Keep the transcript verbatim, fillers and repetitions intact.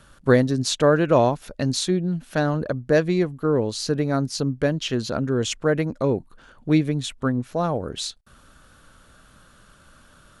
Brandon started off and soon found a bevy of girls sitting on some benches under a spreading oak, weaving spring flowers.